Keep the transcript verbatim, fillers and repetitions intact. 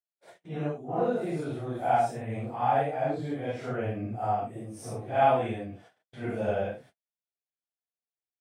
You know, one of the things that was really fascinating, I, I was doing venture in um, in Silicon Valley and sort of the